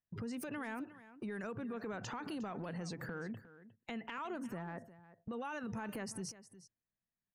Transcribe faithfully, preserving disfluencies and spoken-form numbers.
pussyfooting around. You're an open book about talking about what has occurred. And out of that, a lot of the podcast is